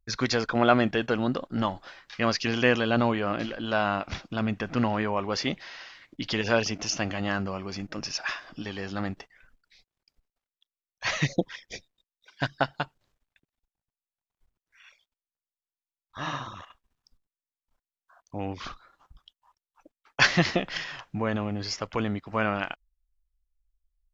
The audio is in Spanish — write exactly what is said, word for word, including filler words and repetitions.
¿Escuchas como la mente de todo el mundo? No. Digamos, quieres leerle la novio, la, la, la mente a tu novio o algo así, y quieres saber si te está engañando o algo así, entonces, ah, le lees la mente. Uf. Bueno, bueno, eso está polémico. Bueno,